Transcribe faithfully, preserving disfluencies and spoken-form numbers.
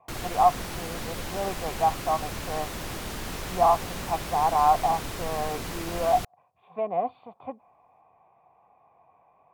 but he also gave this really great guest on interest. Y'all can check that out after you finish.